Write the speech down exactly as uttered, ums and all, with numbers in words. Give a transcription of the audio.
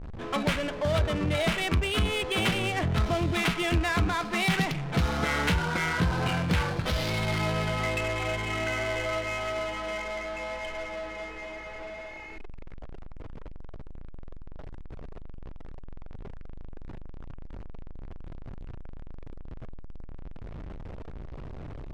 I was an ordinary being, but with you now, my baby.